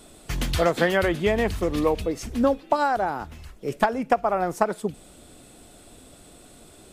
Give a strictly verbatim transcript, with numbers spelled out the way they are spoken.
Bueno, señores, Jennifer López no para. Está lista para lanzar su